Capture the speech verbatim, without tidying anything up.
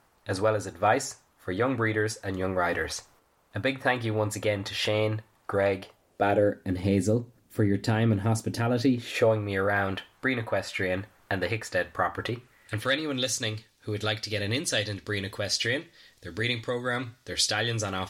as well as advice for young breeders and young riders. A big thank you once again to Shane, Greg, Bader and Hazel for your time and hospitality showing me around Breen Equestrian and the Hickstead property. And for anyone listening who would like to get an insight into Breen Equestrian, their breeding program, their stallions on offer,